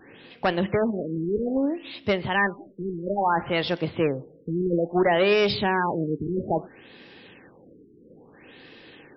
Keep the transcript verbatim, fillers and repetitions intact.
Cuando ustedes me miren, pensarán, no va a ser, yo qué sé, una locura de ella, y de